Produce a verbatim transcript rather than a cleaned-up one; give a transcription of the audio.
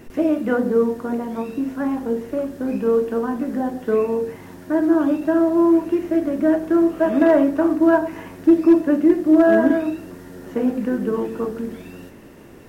Fais dodo, quand la mon petit frère fait dodo, t'auras des gâteaux. Maman est en haut qui fait des gâteaux, papa est en bois qui coupe du bois. Fais dodo, cocu.